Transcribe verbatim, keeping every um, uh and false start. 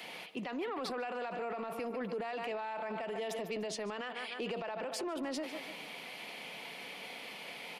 Y también vamos a hablar de la programación cultural que va a arrancar ya este fin de semana y que para próximos meses